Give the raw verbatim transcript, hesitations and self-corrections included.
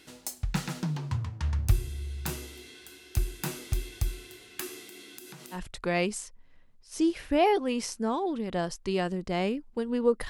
laughed Grace. "She fairly snarled at us the other day when we were